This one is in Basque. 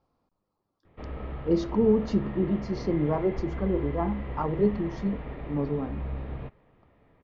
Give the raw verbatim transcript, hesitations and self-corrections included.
Esku hutsik iritsi zen ibarretxe Euskal Herrira, aurreikusi moduan.